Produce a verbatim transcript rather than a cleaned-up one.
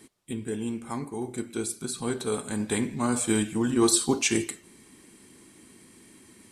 In Berlin-Pankow gibt es bis heute ein Denkmal für Julius Fučík.